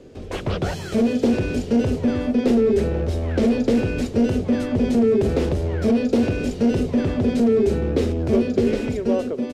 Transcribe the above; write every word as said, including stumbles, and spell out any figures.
Good evening and welcome.